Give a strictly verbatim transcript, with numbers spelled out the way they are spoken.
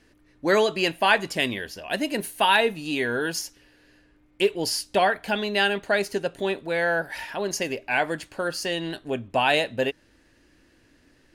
Where will it be in five to ten years, though? I think in five years, it will start coming down in price to the point where, I wouldn't say the average person would buy it, but it